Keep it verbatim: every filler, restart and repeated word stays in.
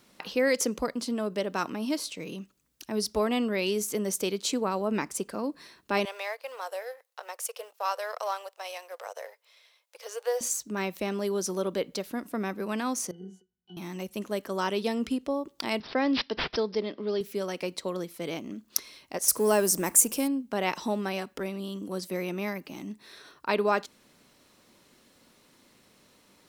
Here, it's important to know a bit about my history. I was born and raised in the state of Chihuahua, Mexico, by an American mother, a Mexican father, along with my younger brother. Because of this, my family was a little bit different from everyone else's. And I think like a lot of young people, I had friends, but still didn't really feel like I totally fit in. At school, I was Mexican, but at home, my upbringing was very American. I'd watch